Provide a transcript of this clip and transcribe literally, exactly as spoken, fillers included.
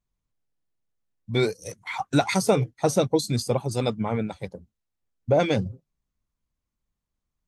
ب... ح- لا، حسن حسن حسني الصراحه زند معاه من ناحيه تانيه، بامانه.